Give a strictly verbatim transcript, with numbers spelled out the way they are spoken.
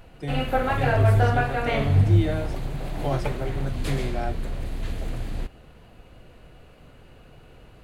Te informa que va a cortar todos los días o haciendo alguna actividad